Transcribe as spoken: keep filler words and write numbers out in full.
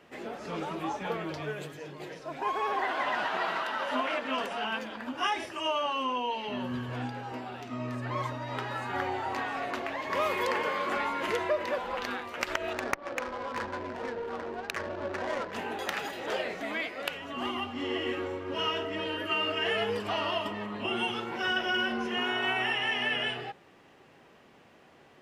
Moje głosy. Maestro!